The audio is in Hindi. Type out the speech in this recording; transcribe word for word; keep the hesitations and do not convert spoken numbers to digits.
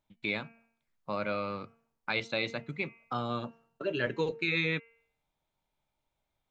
किया। और अ, आहिस्ता आहिस्ता, क्योंकि अ, अगर लड़कों के